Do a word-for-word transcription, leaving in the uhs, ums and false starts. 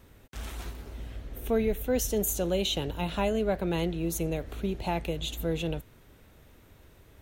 For your first installation, I highly recommend using their pre-packaged version of